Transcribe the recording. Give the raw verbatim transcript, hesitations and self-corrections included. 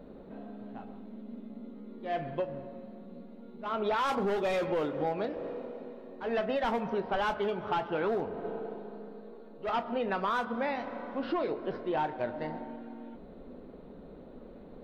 कामयाब हो गए वो मोमिन अल्लज़ीना हुम फी सलातिहिम खाशिऊन, जो अपनी नमाज में खुशू इख्तियार करते हैं।